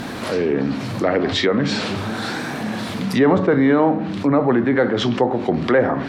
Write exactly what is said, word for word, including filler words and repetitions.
eh, las elecciones y hemos tenido una política que es un poco compleja.